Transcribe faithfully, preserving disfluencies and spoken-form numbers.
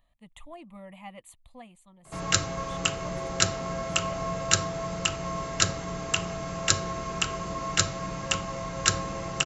The toy bird had its place on a